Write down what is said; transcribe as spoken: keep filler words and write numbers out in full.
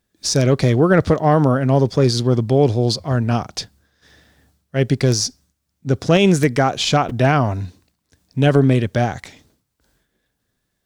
said, okay, we're going to put armor in all the places where the bullet holes are not, right? Because the planes that got shot down never made it back.